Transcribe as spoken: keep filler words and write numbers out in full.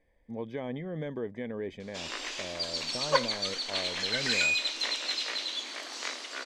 Well, John, you're a member of Generation X. Uh, Don and I are millennials.